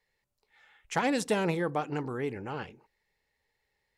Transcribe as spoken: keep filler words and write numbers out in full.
China's down here about number eight or nine.